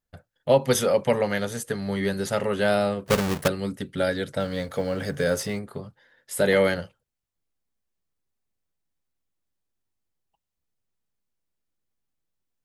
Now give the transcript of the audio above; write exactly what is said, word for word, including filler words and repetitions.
O pues o por lo menos esté muy bien desarrollado, permita el multiplayer también como el G T A cinco. Estaría bueno.